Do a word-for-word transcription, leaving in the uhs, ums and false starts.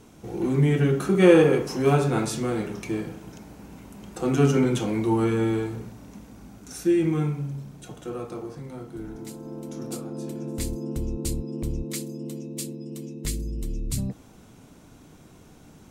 의미를 크게 부여하진 않지만 이렇게 던져주는 정도의 쓰임은 적절하다고 생각을 둘 다 같이 했어요.